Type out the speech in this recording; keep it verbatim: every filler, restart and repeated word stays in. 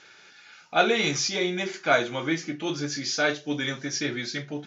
A lei em si é ineficaz, uma vez que todos esses sites poderiam ter serviços em português.